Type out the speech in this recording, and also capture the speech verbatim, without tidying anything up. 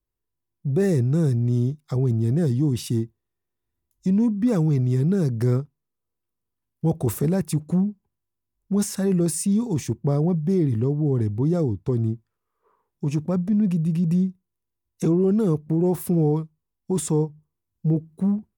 bẹ́ẹ̀ náà ni àwọn ènìyàn náà yóò ṣe. Inú bí àwọn ènìyàn náà gan, wọn kò fẹ́ láti kú. Wọ́n sáré lọ sí òṣùpá, wọ́n béèrè lọ́wọ́ rẹ̀ bóyá òótọ́ ni. Òṣùpá bínú gidigidi. Ehoro náà purọ́ fún ọ. Ó sọ, mo kú